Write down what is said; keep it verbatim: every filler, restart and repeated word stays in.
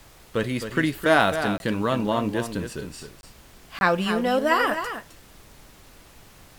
But he's pretty fast and can run long distances. How do you know that?